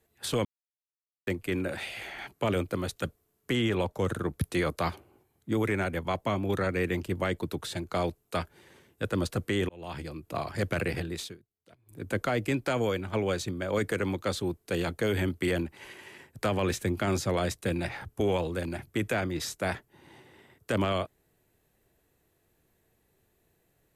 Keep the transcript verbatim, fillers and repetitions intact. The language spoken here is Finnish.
Suomessakin paljon tämmöistä piilokorruptiota juuri näiden vapaamuurareidenkin vaikutuksen kautta ja tämmöistä piilolahjontaa, epärehellisyyttä. Että kaikin tavoin haluaisimme oikeudenmukaisuutta ja köyhempien tavallisten kansalaisten puolen pitämistä. Tämä